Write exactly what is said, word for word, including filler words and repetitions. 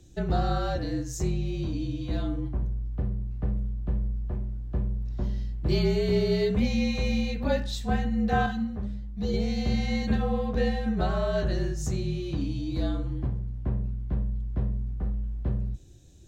Mariziyang Nimi Gwachwendan Minobe Mariziyang